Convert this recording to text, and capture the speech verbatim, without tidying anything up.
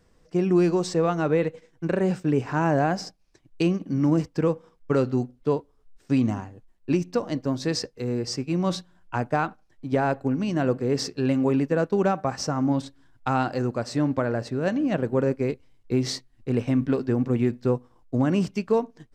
que luego se van a ver reflejadas en nuestro producto final. ¿Listo? Entonces, eh, seguimos acá. Ya culmina lo que es lengua y literatura. Pasamos a educación para la ciudadanía. Recuerde que es el ejemplo de un proyecto humanístico.